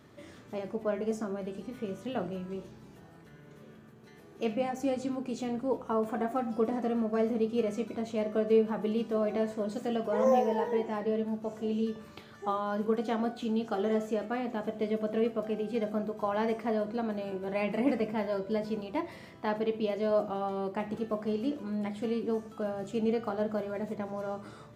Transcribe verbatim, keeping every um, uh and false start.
या पर समय देखिए फेस रे लगेबी। एबे आसी अछि मु किचन को आउ फटाफट गोटे हाथ में मोबाइल धरिकी रेसिपीटा शेयर करदेवी भाविली। तो यहाँ सोरस तेल गरम हो गला तार मु पकईली गोटे चामच चीनी कलर आसापी तापर तेजपत्र भी पकई देछि। देखंतु कला देखा जाउतला माने रेड रेड देखा जाउतला चीनीटा। तापर पियाज काटिकी पकईली। एक्चुअली जो चीनी रे कलर करवाटा सेटा मोर